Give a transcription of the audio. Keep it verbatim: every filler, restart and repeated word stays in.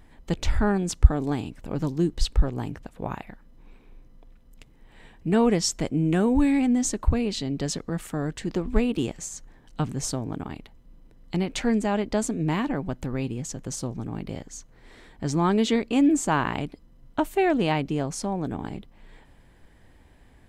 the turns per length or the loops per length of wire. Notice that nowhere in this equation does it refer to the radius of the solenoid. And it turns out it doesn't matter what the radius of the solenoid is. As long as you're inside a fairly ideal solenoid,